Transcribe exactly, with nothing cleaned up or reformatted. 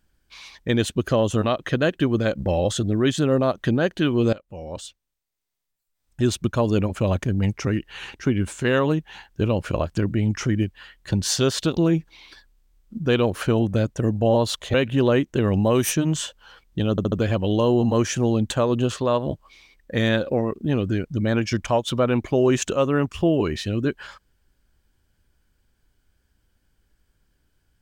And it's because they're not connected with that boss. And the reason they're not connected with that boss is because they don't feel like they're being treat, treated fairly. They don't feel like they're being treated consistently. They don't feel that their boss can regulate their emotions. You know, they have a low emotional intelligence level. And, or, you know, the, the manager talks about employees to other employees. You know,